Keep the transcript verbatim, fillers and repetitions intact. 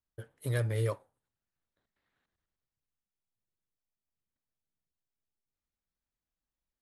应该没有。